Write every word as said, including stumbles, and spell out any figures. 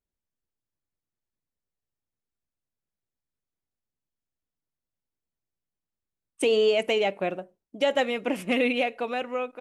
Sí, estoy de acuerdo. Yo también preferiría comer brócoli.